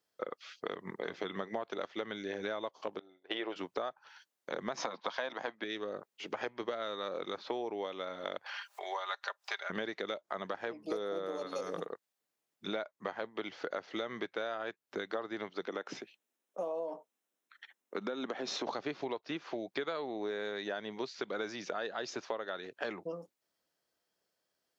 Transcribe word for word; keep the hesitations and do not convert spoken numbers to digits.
في المجموعة الأفلام اللي ليها علاقة بالهيروز وبتاع، مثلا تخيل بحب ايه بقى؟ مش بحب بقى لا ثور ولا ولا كابتن امريكا، لا انا بحب لا بحب الافلام بتاعه جارديان اوف ذا جالاكسي. اه ده اللي بحسه خفيف ولطيف وكده، ويعني بص بقى لذيذ، عايز تتفرج عليه حلو.